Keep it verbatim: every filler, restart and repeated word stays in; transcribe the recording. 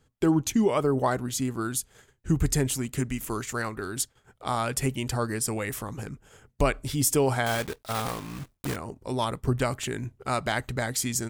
there were two other wide receivers who potentially could be first rounders, uh, taking targets away from him. But he still had, um, you know, a lot of production uh, back-to-back seasons